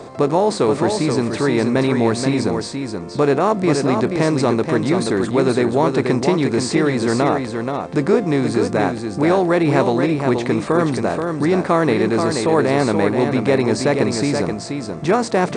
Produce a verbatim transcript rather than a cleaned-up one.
but also for season three and many more seasons. But it obviously depends on the producers whether they want to continue the series or not. The good news is that we already have a leak which confirms that Reincarnated as a Sword anime will be getting a second season. Just after